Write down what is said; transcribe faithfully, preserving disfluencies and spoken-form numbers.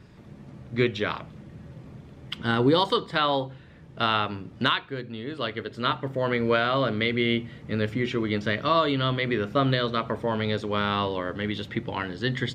Good job. Uh, we also tell um, not good news, like if it's not performing well, and maybe in the future we can say, oh, you know, maybe the thumbnail's not performing as well, or maybe just people aren't as interested